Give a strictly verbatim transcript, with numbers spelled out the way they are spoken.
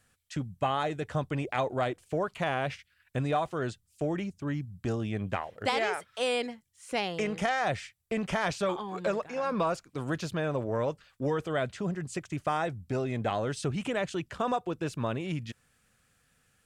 to buy the company outright for cash, and the offer is forty-three billion dollars. That yeah. is insane. In cash. In cash. So oh Elon Musk, the richest man in the world, worth around two hundred sixty-five billion dollars. So he can actually come up with this money. He